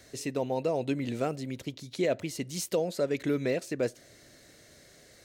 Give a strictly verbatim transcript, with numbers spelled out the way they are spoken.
Précédent mandat en deux mille vingt, Dimitri Kiké a pris ses distances avec le maire Sébastien